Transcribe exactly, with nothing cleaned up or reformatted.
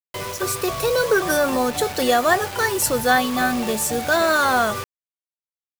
そして手の部分もちょっと柔らかい素材なんですが、